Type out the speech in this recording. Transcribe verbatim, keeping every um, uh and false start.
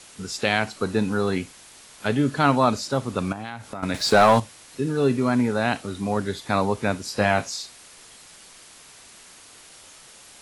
the stats, but didn't really... I do kind of a lot of stuff with the math on Excel. Didn't really do any of that. It was more just kind of looking at the stats.